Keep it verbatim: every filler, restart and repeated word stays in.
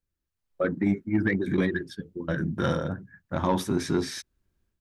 What do you think is related to what the the hostess is